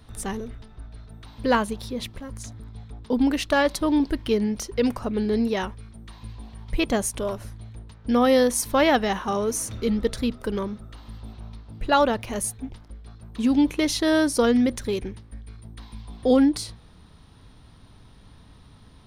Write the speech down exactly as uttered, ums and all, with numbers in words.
sein. Blasikirchplatz. Umgestaltung beginnt im kommenden Jahr. Petersdorf. Neues Feuerwehrhaus in Betrieb genommen. Plauderkästen. Jugendliche sollen mitreden. Und